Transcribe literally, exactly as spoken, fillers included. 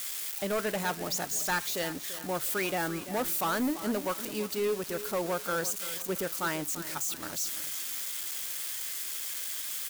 in order to have more satisfaction, more freedom, more fun in the work that you do with your coworkers, with your clients and customers.